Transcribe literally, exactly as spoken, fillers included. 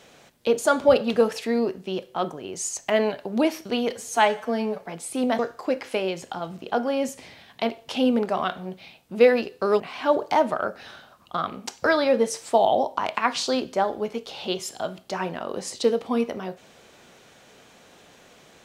At some point you go through the uglies, and with the cycling Red Sea Method quick phase of the uglies, it came and gone very early. However, um, earlier this fall, I actually dealt with a case of dinos to the point that my